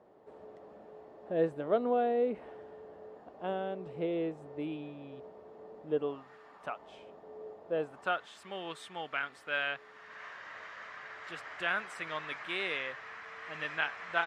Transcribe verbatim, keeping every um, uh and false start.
There's the runway, and here's the little touch. There's the touch, small, small bounce there. Just dancing on the gear, and then that, that